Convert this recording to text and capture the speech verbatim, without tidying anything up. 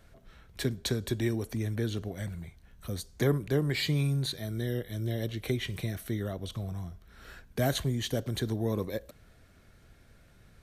to, to, to deal with the invisible enemy, because their their machines and their and their education can't figure out what's going on. That's when you step into the world of